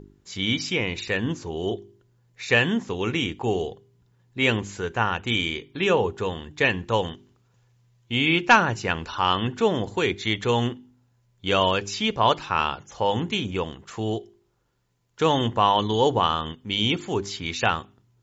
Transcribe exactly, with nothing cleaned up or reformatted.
即现神族，神族立故，令此大地六种震动。于大讲堂众会之中，有七宝塔从地涌出，众宝罗网弥覆其上。